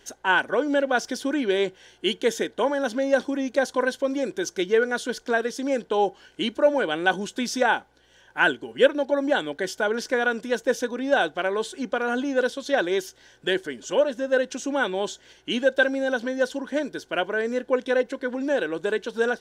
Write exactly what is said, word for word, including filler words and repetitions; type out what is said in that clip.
a Roymer Vázquez Uribe y que se tomen las medidas jurídicas correspondientes que lleven a su esclarecimiento y promuevan la justicia. Al gobierno colombiano que establezca garantías de seguridad para los y para las líderes sociales, defensores de derechos humanos y determine las medidas urgentes para prevenir cualquier hecho que vulnere los derechos de las